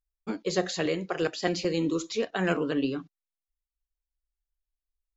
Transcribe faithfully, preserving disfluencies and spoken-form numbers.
és excel·lent per l'absència d'indústria en la rodalia.